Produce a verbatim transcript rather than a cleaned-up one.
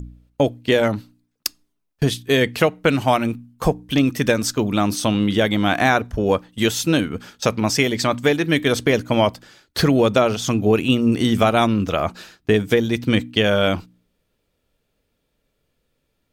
Och eh, eh, kroppen har en koppling till den skolan som Yagima är på just nu. Så att man ser liksom att väldigt mycket av spelet kommer att trådar som går in i varandra. Det är väldigt mycket...